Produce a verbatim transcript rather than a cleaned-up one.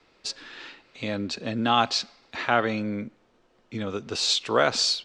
and and not having, you know, the, the stress